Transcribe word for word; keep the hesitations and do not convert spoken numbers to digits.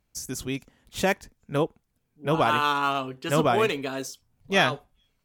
this week. Checked. Nope. Nobody. Wow. Disappointing, Nobody. guys. Wow. Yeah.